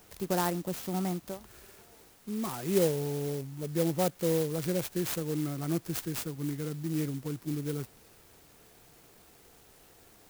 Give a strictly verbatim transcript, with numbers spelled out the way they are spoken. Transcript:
particolari in questo momento? Ma io l'abbiamo fatto la sera stessa, con la notte stessa con i carabinieri, un po' il punto della